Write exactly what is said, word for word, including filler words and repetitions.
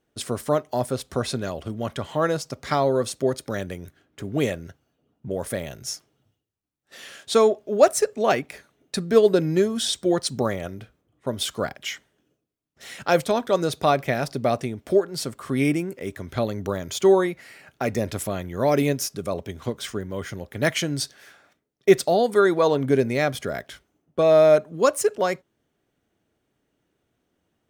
for front office personnel who want to harness the power of sports branding to win more fans. So, what's it like to build a new sports brand from scratch? I've talked on this podcast about the importance of creating a compelling brand story, identifying your audience, developing hooks for emotional connections. It's all very well and good in the abstract, but what's it like